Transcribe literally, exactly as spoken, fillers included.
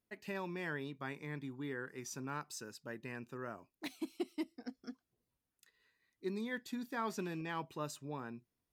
Hail Mary by Andy Weir, a synopsis by Dan Thoreau. In the year two thousand and now plus one,